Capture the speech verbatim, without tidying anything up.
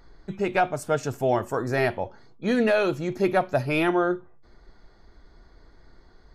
You pick up a special form, for example, you know if you pick up the hammer